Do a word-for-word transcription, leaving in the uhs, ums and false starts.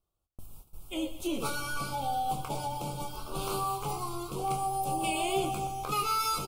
eighteen.